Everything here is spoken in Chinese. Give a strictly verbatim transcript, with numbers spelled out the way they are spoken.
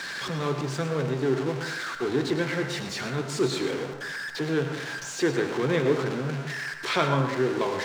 碰到第三个问题就是说，我觉得这边还是挺强调自学的，就是这在国内我可能盼望是老师